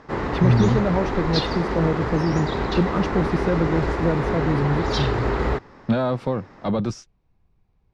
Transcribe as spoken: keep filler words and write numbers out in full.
Ich möchte nicht in der Haut stecken als Künstler heute versuchen, im Anspruch, sich selber gerecht zu werden, zeitlose Musik zu machen. Ja, voll. Aber das